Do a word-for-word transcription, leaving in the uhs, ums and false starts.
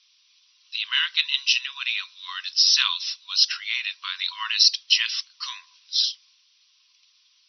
The American Ingenuity Award itself was created by the artist Jeff Koons.